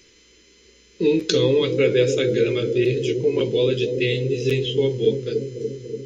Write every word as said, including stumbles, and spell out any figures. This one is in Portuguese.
Um cão atravessa a grama verde com uma bola de tênis em sua boca.